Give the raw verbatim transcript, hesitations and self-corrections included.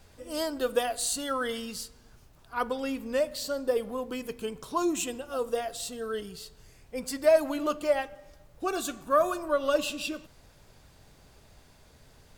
end of that series. I believe next Sunday will be the conclusion of that series. And today we look at what is a growing relationship